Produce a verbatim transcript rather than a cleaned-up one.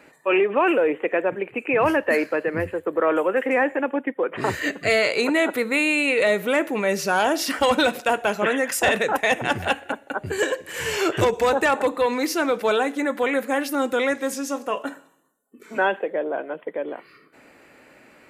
Πολυβόλο είστε, καταπληκτικοί. Όλα τα είπατε μέσα στον πρόλογο. Δεν χρειάζεται να πω τίποτα. Ε, είναι επειδή ε, βλέπουμε εσάς όλα αυτά τα χρόνια, ξέρετε. Οπότε αποκομίσαμε πολλά και είναι πολύ ευχάριστο να το λέτε εσείς αυτό. Να είστε καλά, να είστε καλά.